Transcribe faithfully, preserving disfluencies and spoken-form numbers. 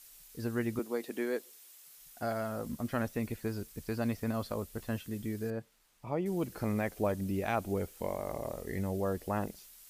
is a really good way to do it. Um, I'm trying to think if there's if there's anything else I would potentially do there. How you would connect like the ad with, uh, you know, where it lands?